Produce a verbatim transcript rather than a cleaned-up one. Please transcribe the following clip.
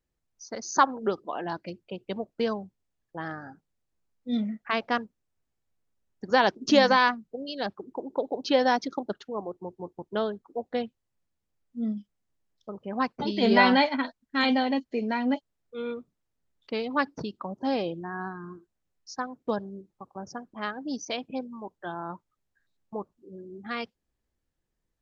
sẽ xong được gọi là cái cái cái mục tiêu là ừ. hai căn. Thực ra là cũng chia ừ. ra, cũng nghĩ là cũng cũng cũng cũng chia ra chứ không tập trung vào một một một một nơi cũng ok. Ừ. Còn kế hoạch thì tiềm năng đấy, hai nơi đấy tiềm năng đấy. Ừ. Kế hoạch thì có thể là sang tuần hoặc là sang tháng thì sẽ thêm một uh, một hai